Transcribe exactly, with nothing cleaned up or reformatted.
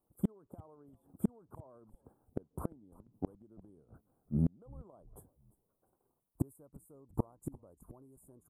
Fewer calories, fewer carbs than premium regular beer. Miller Lite. This episode brought to you by twentieth Century